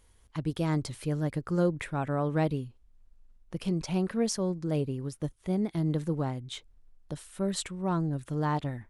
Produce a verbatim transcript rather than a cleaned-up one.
I began to feel like a globetrotter already. The cantankerous old lady was the thin end of the wedge, the first rung of the ladder.